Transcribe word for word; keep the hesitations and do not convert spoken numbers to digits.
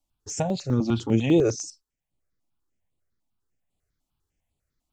Interessante nos últimos dias?